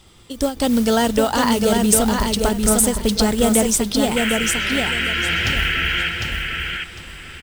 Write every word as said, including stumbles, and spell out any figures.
Itu akan menggelar doa akan agar doa bisa mempercepat proses pencarian dari Sakia.